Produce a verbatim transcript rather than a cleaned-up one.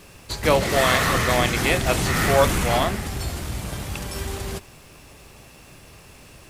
skill point we're going to get. That's the fourth one.